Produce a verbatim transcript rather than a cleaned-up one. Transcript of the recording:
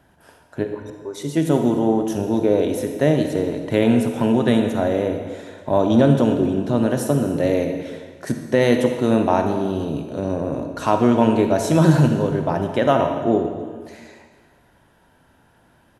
그래 가지고 실질적으로 중국에 있을 때 이제 대행사, 광고 대행사에 어, 이 년 정도 인턴을 했었는데 그때 조금 많이 어, 갑을 관계가 심하다는 거를 많이 깨달았고